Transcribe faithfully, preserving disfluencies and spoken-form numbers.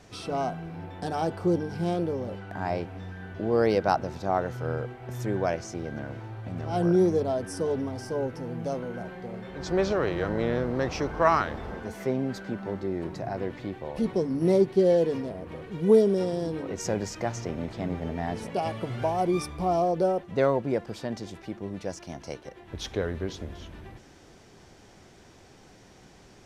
shot, and I couldn't handle it. I worry about the photographer through what I see in their, in their I work. knew that I'd sold my soul to the devil that day. It's misery. I mean, it makes you cry. The things people do to other people. People naked and they're women. It's so disgusting, you can't even imagine. A stack of bodies piled up. There will be a percentage of people who just can't take it. It's scary business.